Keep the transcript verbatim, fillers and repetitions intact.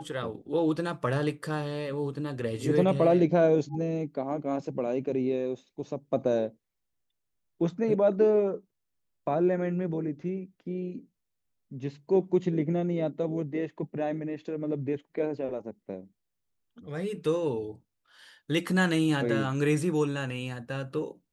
पूछ रहा हूँ, वो उतना पढ़ा लिखा है, वो उतना ग्रेजुएट उतना पढ़ा है। लिखा है, उसने कहाँ कहाँ से पढ़ाई करी है, उसको सब पता है। उसने ये बात पार्लियामेंट में बोली थी कि जिसको कुछ लिखना नहीं आता वो देश को प्राइम मिनिस्टर, मतलब देश को कैसे चला सकता है। वही तो, लिखना नहीं आता, वही। अंग्रेजी बोलना नहीं आता, तो